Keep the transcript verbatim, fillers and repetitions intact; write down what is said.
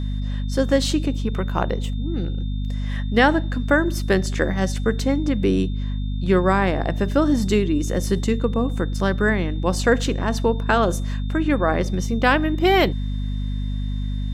so that she could keep her cottage. Hmm. Now the confirmed spinster has to pretend to be Uriah and fulfill his duties as the Duke of Beaufort's librarian while searching Aswell Palace for Uriah's missing diamond pin.